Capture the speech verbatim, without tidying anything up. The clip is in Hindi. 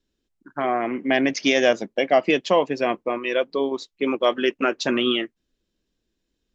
हाँ, मैनेज किया जा सकता है, काफी अच्छा ऑफिस है आपका, मेरा तो उसके मुकाबले इतना अच्छा नहीं है।